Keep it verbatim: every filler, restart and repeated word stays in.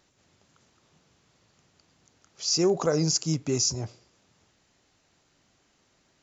все украинские песни